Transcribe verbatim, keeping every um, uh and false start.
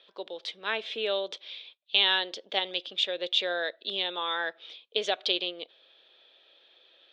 applicable to my field, and then making sure that your E M R is updating